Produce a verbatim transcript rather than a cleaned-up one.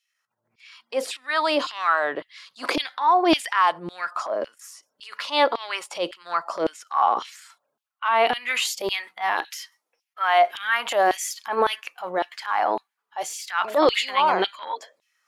It's really hard. You can always add more clothes. You can't always take more clothes off. I understand that, but I just, I'm like a reptile. I stop no, functioning in the cold.